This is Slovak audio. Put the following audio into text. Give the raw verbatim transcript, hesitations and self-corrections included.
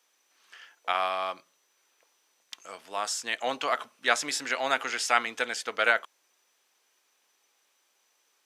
A vlastne on to ako, ja si myslím, že on akože sám internet si to bere ako